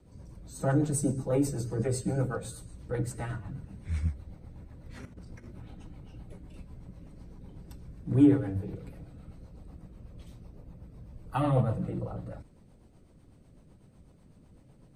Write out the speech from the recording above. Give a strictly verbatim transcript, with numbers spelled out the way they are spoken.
starting to see places where this universe breaks down. We are in a video game. I don't know about the people out there.